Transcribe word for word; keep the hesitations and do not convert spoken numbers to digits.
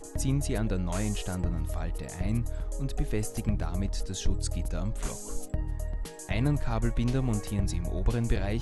ziehen sie an der neu entstandenen Falte ein und befestigen damit das Schutzgitter am Pflock. Einen Kabelbinder montieren sie im oberen Bereich